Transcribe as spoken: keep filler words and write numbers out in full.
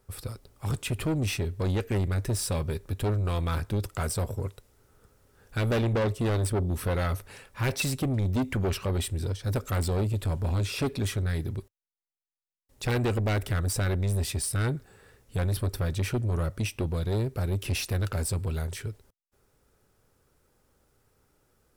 افتاد. آخه چطور میشه با یه قیمت ثابت به طور نامحدود غذا خورد؟ اولین بار که یانس با بوفه رفت هر چیزی که میدید تو بشقابش میذاشت، حتی غذایی که تا به حال شکلشو ندیده بود. چند دقیقه بعد که همه سر میز نشستن، یانس متوجه شد مربیش دوباره برای کشیدن غذا بلند شد.